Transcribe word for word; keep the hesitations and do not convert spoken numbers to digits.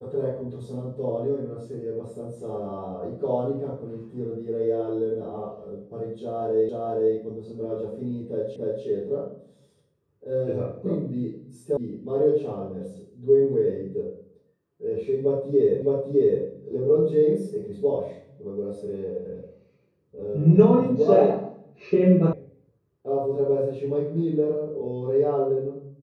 tre contro San Antonio in una serie abbastanza iconica, con il tiro di Ray Allen a pareggiare quando sembrava già finita, eccetera, eccetera. Eh, esatto. Quindi stiamo lì, Mario Chalmers, Dwayne Wade, eh, Shane Battier, Battier, LeBron James e Chris Bosh. Dovrebbero essere... Eh, non c'è Shane Battier. Ah, potrebbe esserci Mike Miller o Ray Allen?